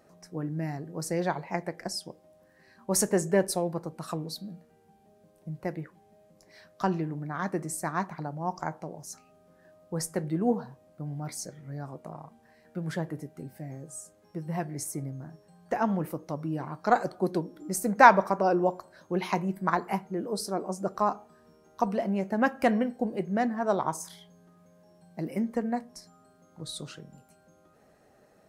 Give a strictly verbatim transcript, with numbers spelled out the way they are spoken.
والمال وسيجعل حياتك أسوأ وستزداد صعوبة التخلص منه. انتبهوا، قللوا من عدد الساعات على مواقع التواصل واستبدلوها بممارسة الرياضة، بمشاهدة التلفاز، بالذهاب للسينما، تأمل في الطبيعة، قراءة كتب، الاستمتاع بقضاء الوقت والحديث مع الأهل، الأسرة، الأصدقاء، قبل أن يتمكن منكم إدمان هذا العصر، الإنترنت والسوشيال ميديا.